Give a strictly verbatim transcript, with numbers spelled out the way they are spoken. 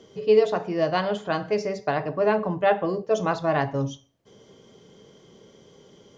dirigidos a ciudadanos franceses para que puedan comprar productos más baratos.